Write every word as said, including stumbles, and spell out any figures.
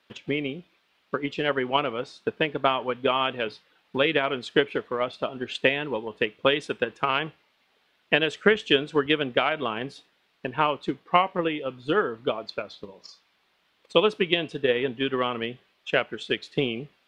meaning for each and every one of us to think about what God has laid out in Scripture for us to understand what will take place at that time. And as Christians, we're given guidelines in how to properly observe God's festivals. So let's begin today in Deuteronomy chapter sixteen.